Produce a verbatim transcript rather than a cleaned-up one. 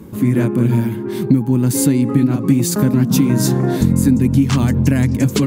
भी रैपर है मैं बोला सही बिना बेस करना चीज जिंदगी हार्ड ट्रैक एफर्ट